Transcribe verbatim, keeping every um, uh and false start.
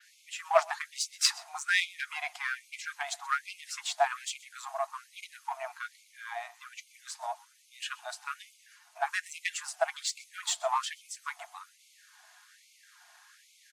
Очень можно их объяснить. Мы знаем, в Америке большое количество уравнений, все читаем учитель безобразного нигде, помним, как э, девочку привезло из одной страны. Иногда это заканчивается трагически, говорит, что волшебница погибла.